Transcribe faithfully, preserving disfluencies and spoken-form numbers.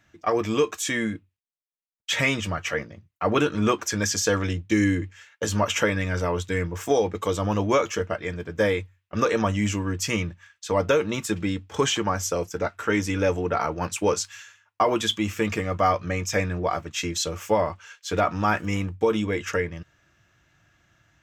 I would look to change my training. I wouldn't look to necessarily do as much training as I was doing before, because I'm on a work trip at the end of the day. I'm not in my usual routine. So I don't need to be pushing myself to that crazy level that I once was. I would just be thinking about maintaining what I've achieved so far. So that might mean body weight training.